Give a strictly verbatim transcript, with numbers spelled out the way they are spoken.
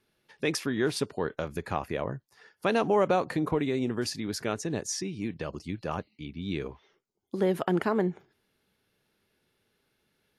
Thanks for your support of the Coffee Hour. Find out more about Concordia University, Wisconsin at c u w dot e d u. Live uncommon.